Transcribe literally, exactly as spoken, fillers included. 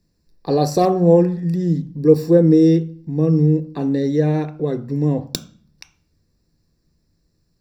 Alasan ngoli blofuame manu aneya wajumau.